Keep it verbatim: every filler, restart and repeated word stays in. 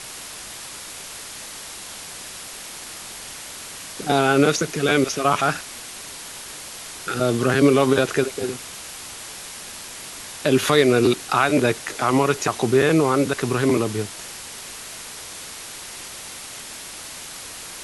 آه نفس الكلام بصراحة. آه إبراهيم الأبيض كده كده. الفاينل عندك عمارة يعقوبيان وعندك إبراهيم الأبيض.